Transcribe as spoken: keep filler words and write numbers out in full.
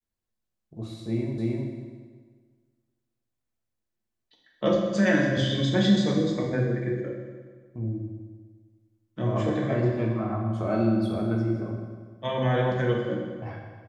والصين. خلاص يعني مش ما اسمهاش السعودية استقلت بعد كده فعلا. مم. اه مش طب فاكر حاجة زي كده. كان عامل سؤال سؤال لذيذ أوي. اه معلومات حلوة فعلا.